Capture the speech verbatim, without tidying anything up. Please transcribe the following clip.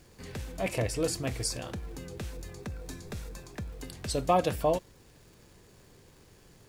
Okay, so let's make a sound. So by default,